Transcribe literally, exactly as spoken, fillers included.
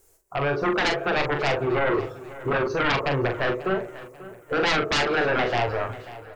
amb el seu caràcter abocat i dol i el seu afany d'afecte, era el pària de la casa.